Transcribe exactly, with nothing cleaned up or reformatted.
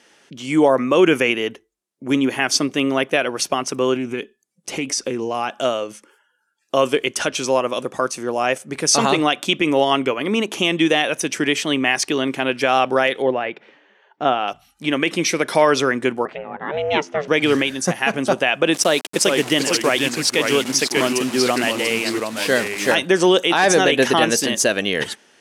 you are motivated when you have something like that, a responsibility that takes a lot of other, it touches a lot of other parts of your life, because something uh-huh. like keeping the lawn going, I mean, it can do that. That's a traditionally masculine kind of job, right? Or like, uh, you know, making sure the cars are in good working order. I mean, yes, there's regular maintenance that happens with that, but it's like, it's like, like the dentist, like right? Dentist, you can schedule right? it in six months and do it on that day. And sure, sure. I, there's a, it, I haven't been to the dentist in seven years.